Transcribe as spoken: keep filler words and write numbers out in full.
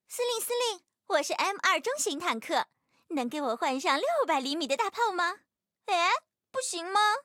司令，司令，我是 M 二 中型坦克，能给我换上六百厘米的大炮吗？哎，不行吗？